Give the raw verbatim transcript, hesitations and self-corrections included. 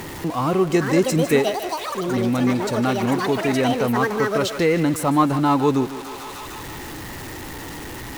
ಆರೋಗ್ಯದ್ದೇ ಚಿಂತೆ. ನಿಮ್ಮನ್ನು ನೀವು ಚೆನ್ನಾಗಿ ನೋಡ್ಕೋತೀವಿ ಅಂತ ಮಾತು ಕೊಟ್ಟರಷ್ಟೇ ನಂಗೆ ಸಮಾಧಾನ ಆಗೋದು.